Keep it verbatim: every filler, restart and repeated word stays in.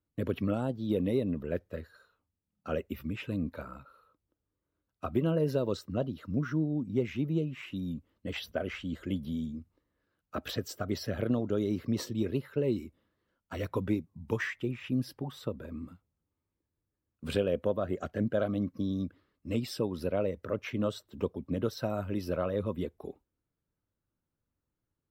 Neboť mládí je nejen v letech, ale i v myšlenkách. A vynalézavost mladých mužů je živější než starších lidí a představy se hrnou do jejich myslí rychleji a jakoby božtějším způsobem. Vřelé povahy a temperamentní nejsou zralé pro činnost, dokud nedosáhly zralého věku.